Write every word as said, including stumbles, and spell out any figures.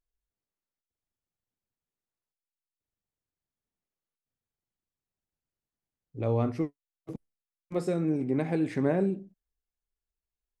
لو هنشوف مثلا الجناح الشمال،